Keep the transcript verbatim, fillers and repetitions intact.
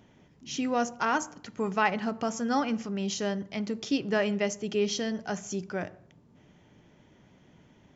she was asked to provide her personal information and to keep the investigation a secret